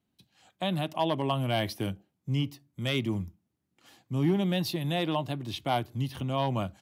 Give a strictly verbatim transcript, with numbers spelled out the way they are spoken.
En het allerbelangrijkste, niet meedoen. Miljoenen mensen in Nederland hebben de spuit niet genomen